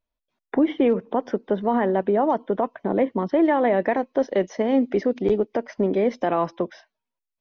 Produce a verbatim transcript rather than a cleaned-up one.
Bussijuht patsutas vahel läbi avatud akna lehma seljale ja käratas, et see end pisut liigutaks ning eest ära astuks.